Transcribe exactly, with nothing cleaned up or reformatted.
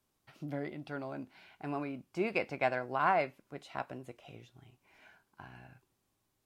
very internal. And, and when we do get together live, which happens occasionally, uh,